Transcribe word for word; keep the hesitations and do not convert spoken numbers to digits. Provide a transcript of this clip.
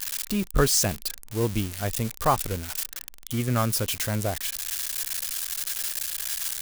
fifty percent will be, I think, profit enough, even on such a transaction.